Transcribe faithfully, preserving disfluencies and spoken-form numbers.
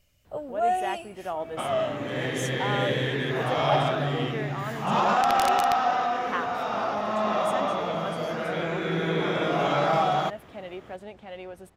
What, what exactly did all this mean? Um, it's a question that lingered on until half of the twentieth century. It wasn't until John F. Kennedy, President Kennedy was